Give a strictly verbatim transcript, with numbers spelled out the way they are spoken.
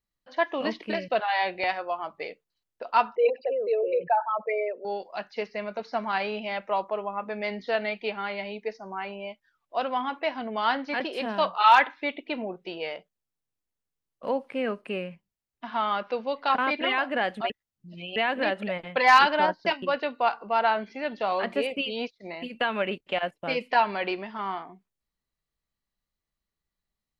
अच्छा tourist okay. Place बनाया गया है वहां पे। तो आप देख ओके सकते हो ओके। कि कहाँ पे वो अच्छे से मतलब समाई है, प्रॉपर वहां पे मेंशन है कि हाँ यहीं पे समाई है। और वहां पे हनुमान जी की अच्छा। एक सौ आठ फीट की मूर्ति है। Okay okay. हाँ तो वो कहाँ, काफी ना। प्रयागराज में? नहीं नहीं, प्रयागराज प्र- में है एक सौ प्रयागराज से अस्सी अब की वो जब वा- वाराणसी जब अच्छा, जाओगे सी बीच में। सीतामढ़ी के आसपास। सीतामढ़ी में हाँ।